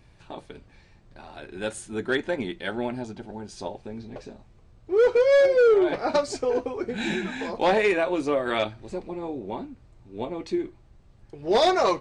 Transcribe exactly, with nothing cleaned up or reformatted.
And, uh, that's the great thing. Everyone has a different way to solve things in Excel. Woohoo! Right. Absolutely beautiful. Well, hey, that was our, uh, was that one oh one? one oh two. one oh two!